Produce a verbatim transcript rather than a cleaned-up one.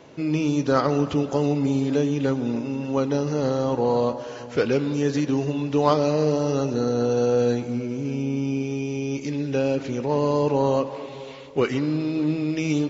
إني دعوت قومي ليلا ونهارا فلم يزدهم دعائي إلا فرارا وإني